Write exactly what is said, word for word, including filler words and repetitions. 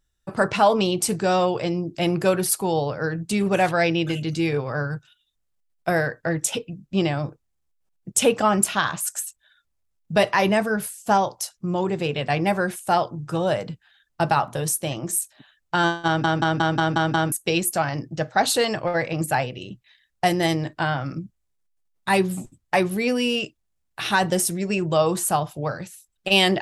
propel me to go and, and go to school or do whatever I needed to do, or, or, or take, you know, take on tasks. But I never felt motivated. I never felt good about those things. Um, um, um, um, um, um, based on depression or anxiety. And then, um, I, I really had this really low self-worth. And